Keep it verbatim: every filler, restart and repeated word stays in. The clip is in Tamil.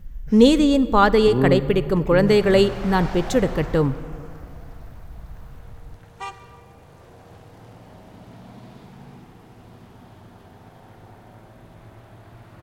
நீதியின் பாதையை கடைப்பிடிக்கும் குழந்தைகளை நான் பெற்றெடுக்கட்டும்.